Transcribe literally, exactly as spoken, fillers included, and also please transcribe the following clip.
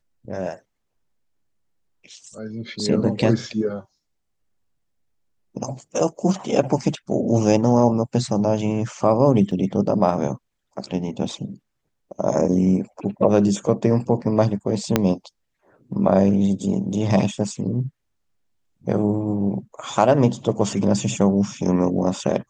É, Mas enfim, eu sendo não que é, conhecia. não, eu curti, é porque, tipo, o Venom é o meu personagem favorito de toda a Marvel, acredito assim. Aí, por causa disso que eu tenho um pouquinho mais de conhecimento. Mas de, de resto, assim, eu raramente estou conseguindo assistir algum filme, alguma série.